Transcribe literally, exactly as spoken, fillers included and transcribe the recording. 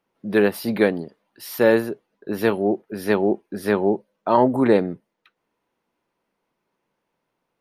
de la Cigogne, seize, zéro zéro zéro à Angoulême